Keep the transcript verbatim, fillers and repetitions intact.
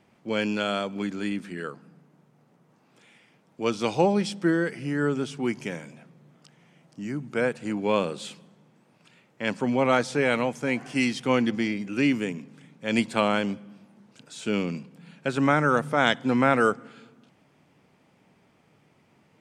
when uh, we leave here. Was the Holy Spirit here this weekend? You bet he was. And from what I say, I don't think he's going to be leaving anytime soon. As a matter of fact, no matter